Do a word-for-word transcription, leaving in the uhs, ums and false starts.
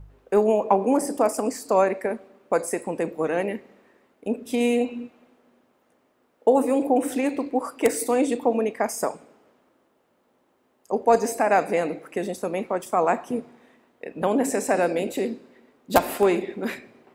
eu, alguma situação histórica, pode ser contemporânea, em que houve um conflito por questões de comunicação. Ou pode estar havendo, porque a gente também pode falar que não necessariamente já foi, né?